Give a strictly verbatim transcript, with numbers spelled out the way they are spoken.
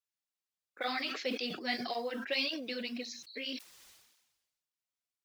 chronic fatigue when overtraining during his rehab.